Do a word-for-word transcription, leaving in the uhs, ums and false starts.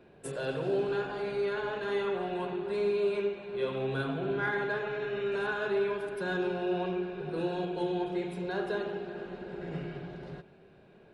يسألون أيان يوم الدين يوم هم على النار يفتنون ذوقوا فتنتكم